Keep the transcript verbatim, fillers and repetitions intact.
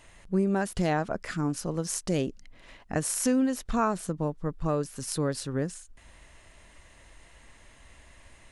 We must have a council of state as soon as possible, proposed the sorceress.